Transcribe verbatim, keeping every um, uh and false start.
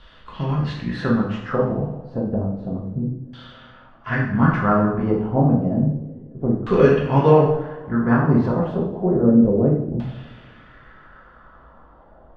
caused you so much trouble," said Dot softly. "I'd much rather be at home again, if I could, although your valleys are so queer and delightful."